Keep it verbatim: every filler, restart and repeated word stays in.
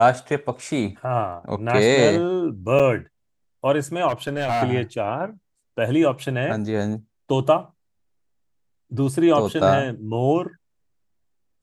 राष्ट्रीय पक्षी। हाँ, ओके। National bird. और इसमें ऑप्शन है आपके लिए हाँ चार। पहली ऑप्शन है हाँ जी हाँ जी। तोता, दूसरी ऑप्शन तोता है मोर,